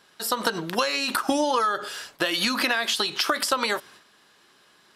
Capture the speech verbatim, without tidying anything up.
Something way cooler that you can actually trick some of your